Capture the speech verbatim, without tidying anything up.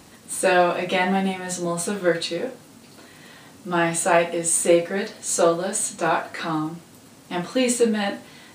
So again, my name is Melissa Virtue. My site is sacred solace dot com, and please submit